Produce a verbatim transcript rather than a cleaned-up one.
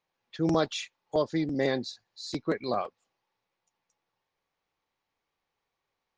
Too much coffee, man's secret love.